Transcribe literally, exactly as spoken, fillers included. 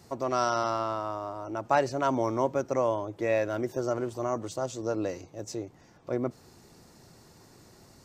Το να, να πάρεις ένα μονόπετρο και να μην θες να βλέπεις τον άλλο μπροστά σου δεν λέει, έτσι.